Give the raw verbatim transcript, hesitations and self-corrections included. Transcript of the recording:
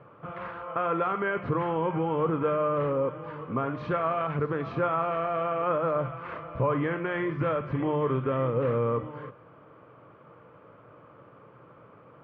علمت رو بردم من شهر به شهر پای نیزت مردم